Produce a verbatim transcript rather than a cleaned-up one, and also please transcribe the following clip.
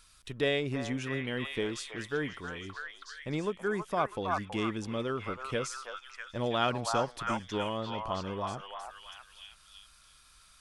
Today, his usually merry face was very grave, and he looked very thoughtful as he gave his mother her kiss and allowed himself to be drawn upon her lap.